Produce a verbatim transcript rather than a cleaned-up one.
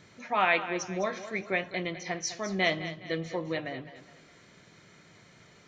Pride was more frequent and intense for men than for women.